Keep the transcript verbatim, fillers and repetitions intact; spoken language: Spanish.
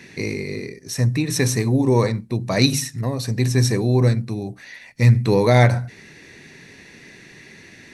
eh, sentirse seguro en tu país, ¿no? Sentirse seguro en tu, en tu hogar.